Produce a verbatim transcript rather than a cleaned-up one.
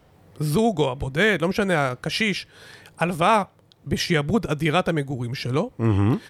זוג או הבודד, לא משנה, הקשיש, הלוואה בשיעבוד אדירת המגורים שלו, mm-hmm.